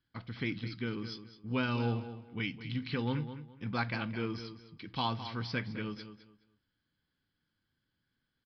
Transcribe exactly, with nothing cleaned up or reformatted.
After Fate just goes, well, wait, did you kill him? And Black Adam goes, pauses for a second, goes,